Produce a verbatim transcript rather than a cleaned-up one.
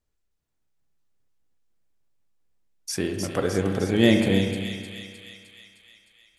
Sí, me parece, me parece bien, qué bien, qué bien, qué bien, qué bien, qué bien.